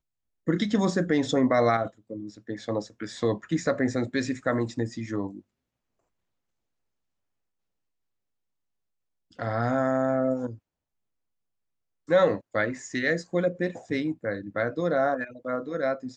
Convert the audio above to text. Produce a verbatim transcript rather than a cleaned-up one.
Por que que você pensou em Balatro quando você pensou nessa pessoa? Por que você está pensando especificamente nesse jogo? Ah, não, vai ser a escolha perfeita. Ele vai adorar, ela vai adorar.